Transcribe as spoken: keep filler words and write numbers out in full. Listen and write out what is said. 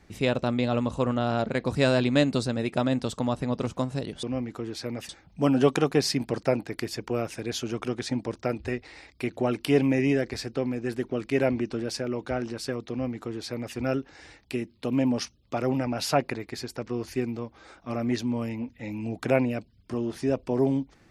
iniciar también a lo mejor una recogida de alimentos, de medicamentos, como hacen otros concellos? Económicos, ya sean... Bueno, yo creo que es importante que se pueda hacer eso. Yo creo que es importante que cualquier medida que se tome desde cualquier ámbito, ya sea local, ya sea autonómico, ya sea nacional, que tomemos para una masacre que se está produciendo ahora mismo en, en Ucrania, producida por un